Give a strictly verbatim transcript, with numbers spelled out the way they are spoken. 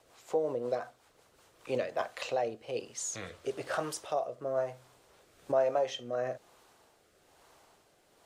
forming that, you know, that clay piece, mm. it becomes part of my my emotion, my